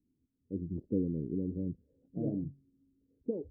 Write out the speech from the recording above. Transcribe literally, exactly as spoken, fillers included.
Like you can stay in there, you know what I'm saying? Yeah. Um, so